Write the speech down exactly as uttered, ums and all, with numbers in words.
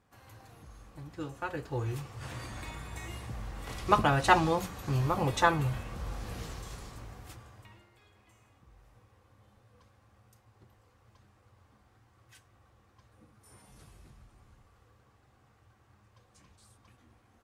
Đánh thường phát rồi thổi. Mắc là một trăm đúng không? Ừ, mắc một trăm rồi.